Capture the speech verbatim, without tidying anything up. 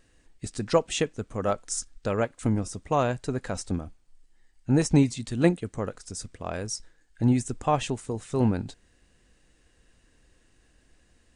is to drop ship the products direct from your supplier to the customer. And this needs you to link your products to suppliers and use the partial fulfillment.